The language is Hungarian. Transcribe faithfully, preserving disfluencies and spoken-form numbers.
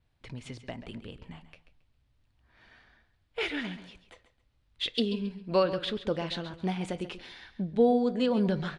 missziz Bentingbétnek. Erről ennyit. S én, boldog suttogás alatt nehezedik Baudelaire on the Marne.